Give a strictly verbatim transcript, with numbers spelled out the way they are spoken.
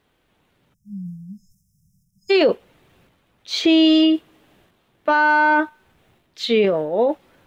六、七、八、九、